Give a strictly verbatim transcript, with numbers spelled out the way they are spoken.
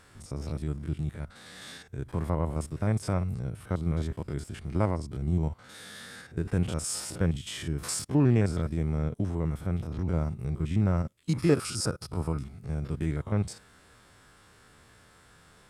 z radioodbiornika porwała was do tańca. W każdym razie po to jesteśmy dla was, by miło ten czas spędzić wspólnie z radiem U W M F M. Ta druga godzina i pierwszy set powoli dobiega końca.